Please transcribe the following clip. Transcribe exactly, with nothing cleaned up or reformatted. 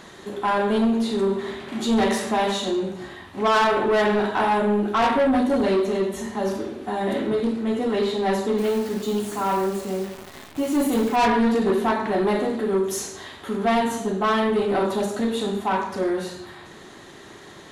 are linked to gene expression, while when um, hypermethylated has, uh, methylation has been linked to gene silencing. This is in part due to the fact that methyl groups prevent the binding of transcription factors